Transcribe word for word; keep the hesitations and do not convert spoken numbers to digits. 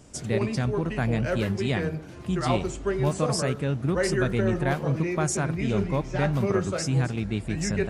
dari campur tangan Tianjian, Q J Motorcycle Group sebagai mitra untuk pasar Tiongkok dan memproduksi Harley Davidson.